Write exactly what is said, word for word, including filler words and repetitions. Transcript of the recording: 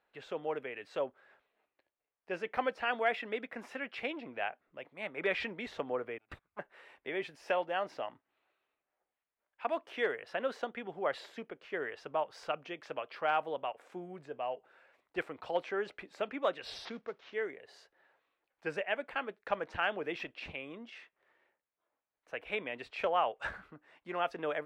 just so motivated. So does it come a time where I should maybe consider changing that? Like, man, maybe I shouldn't be so motivated. Maybe I should settle down some. How about curious? I know some people who are super curious about subjects, about travel, about foods, about different cultures. Some people are just super curious. Does it ever come a, come a time where they should change? It's like, hey, man, just chill out. You don't have to know everything.